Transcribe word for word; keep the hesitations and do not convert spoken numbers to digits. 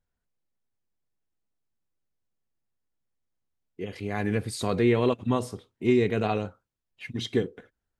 يا اخي يعني لا في السعوديه ولا في مصر، ايه يا جدع ده؟ مش مشكله.